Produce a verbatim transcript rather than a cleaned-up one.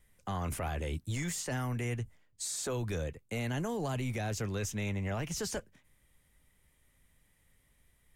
on Friday. You sounded so good. And I know a lot of you guys are listening and you're like, it's just a...